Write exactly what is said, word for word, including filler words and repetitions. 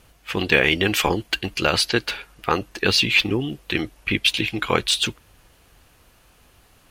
Von der einen Front entlastet, wandte er sich nun dem päpstlichen Kreuzzug.